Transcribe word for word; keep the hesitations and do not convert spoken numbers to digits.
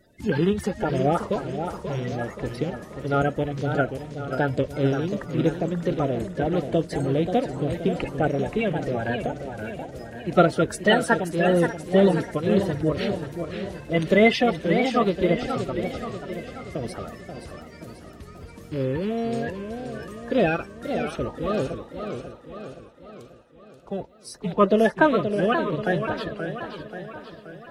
Los links están abajo en la descripción y van a poder encontrar tanto el link directamente para el Tabletop Simulator, un Steam que está relativamente barato, y para su extensa cantidad de juegos disponibles en Workshop. Entre ellos, uno que quiero presentar. Vamos a ver. Eh, crear, crear un solo juego. En cuanto a lo descargo, lo van a encontrar en taller.